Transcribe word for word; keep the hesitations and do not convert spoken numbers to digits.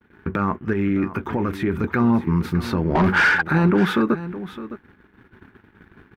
about the the quality of the gardens and so on, and also the